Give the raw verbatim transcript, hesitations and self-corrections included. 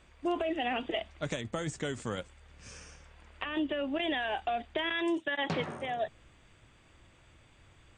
We'll both announce it. Okay, both go for it. And the winner of Dan versus Bill